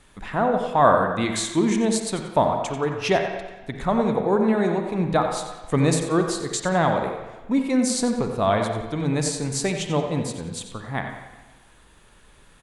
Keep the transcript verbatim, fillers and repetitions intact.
how hard the exclusionists have fought to reject the coming of ordinary-looking dust from this Earth's externality, we can sympathize with them in this sensational instance, perhaps.